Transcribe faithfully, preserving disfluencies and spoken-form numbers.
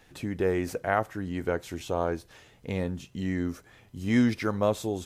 two days after you've exercised and you've used your muscles